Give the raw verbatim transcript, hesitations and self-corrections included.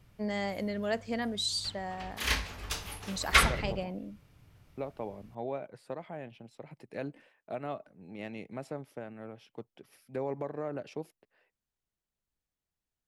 ان ان المولات هنا مش مش احسن لا حاجه طبعا يعني. لا طبعا هو الصراحة يعني عشان الصراحة تتقال. أنا يعني مثلا في أنا كنت في دول بره لا شفت